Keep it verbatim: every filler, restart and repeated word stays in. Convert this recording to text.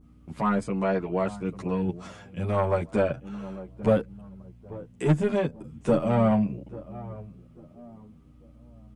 find somebody to wash their clothes and all like that. But isn't it the um